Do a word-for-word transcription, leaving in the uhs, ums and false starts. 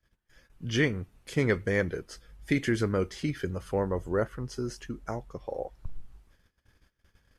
Jing, King of Bandits, features a motif in the form of references to alcohol.